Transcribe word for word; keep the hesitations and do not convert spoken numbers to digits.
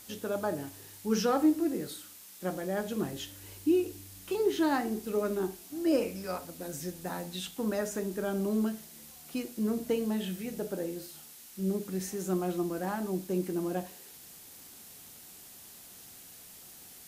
de trabalhar. O jovem, por isso, trabalhar demais. E quem já entrou na melhor das idades, começa a entrar numa que não tem mais vida para isso. Não precisa mais namorar, não tem que namorar.